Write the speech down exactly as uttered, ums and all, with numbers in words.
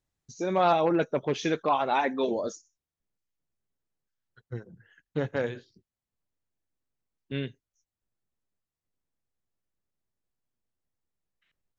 السينما اقول لك طب خش لي القاعه انا قاعد جوه اصلا. ماشي. امم